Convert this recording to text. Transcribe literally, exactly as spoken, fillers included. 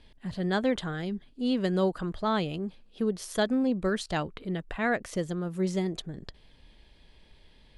At another time, even though complying, he would suddenly burst out in a paroxysm of resentment.